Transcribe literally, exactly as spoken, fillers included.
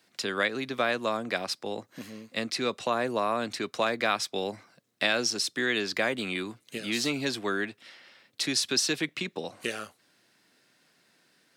to rightly divide law and gospel, mm-hmm. and to apply law and to apply gospel as the Spirit is guiding you, yes. using His Word to specific people. Yeah.